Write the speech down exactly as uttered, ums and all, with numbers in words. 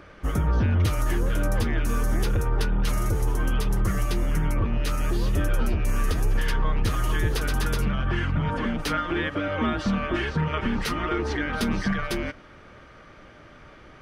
Family by my side, loving true and scared and scared.